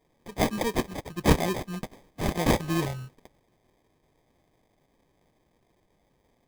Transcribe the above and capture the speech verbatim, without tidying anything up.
Bewerten Sie die Bereichen und Kalkulieren.